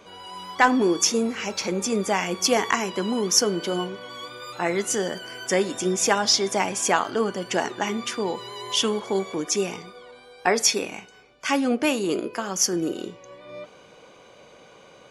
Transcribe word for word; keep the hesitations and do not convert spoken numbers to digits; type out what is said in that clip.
当母亲还沉浸在眷爱的目送中，儿子则已经消失在小路的转弯处，疏忽不见，而且他用背影告诉你，